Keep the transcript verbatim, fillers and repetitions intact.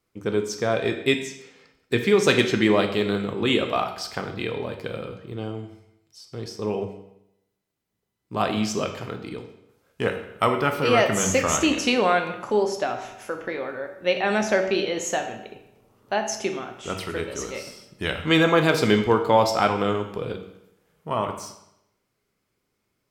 that it's got it. It's it feels like it should be like in an Aaliyah box kind of deal, like a you know, it's a nice little La Isla kind of deal. Yeah, I would definitely yeah, recommend trying. sixty-two on Cool Stuff for pre-order. The M S R P is seventy. That's too much. That's ridiculous. For this game. Yeah, I mean that might have some import cost. I don't know, but well, it's